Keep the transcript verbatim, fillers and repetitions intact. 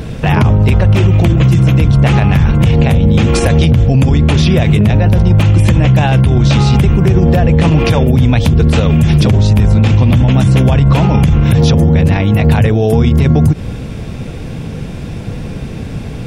出かける口実できたかな。買いに行く先思い腰上げながらに僕背中後押ししてくれる誰かも今日今一つ調子出ずにこのまま座り込む。しょうがないな彼を置いて僕